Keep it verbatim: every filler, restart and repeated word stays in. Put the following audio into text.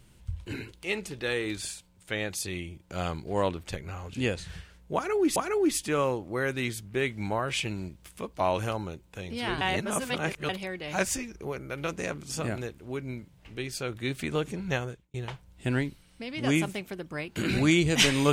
in today's fancy um, world of technology, yes. Why do we why do we still wear these big Martian football helmet things? Yeah, it doesn't make a bad hair day. I see. Don't they have something yeah. that wouldn't be so goofy looking now that, you know? Henry? Maybe that's something for the break. We have been looking.